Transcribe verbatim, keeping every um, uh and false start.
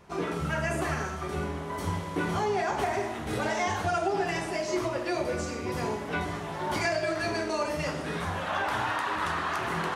How'd that sound? Oh yeah, okay. When a, when a woman asks say she want to do it with you, you know, you gotta do a little bit more than this.